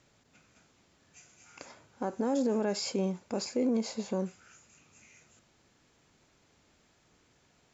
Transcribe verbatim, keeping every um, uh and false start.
однажды в россии последний сезон